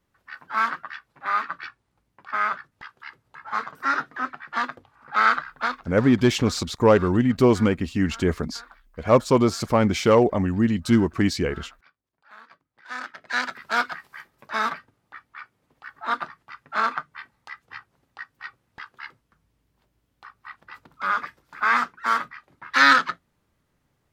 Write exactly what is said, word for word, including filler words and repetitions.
And every additional subscriber really does make a huge difference. It helps others to find the show, and we really do appreciate it.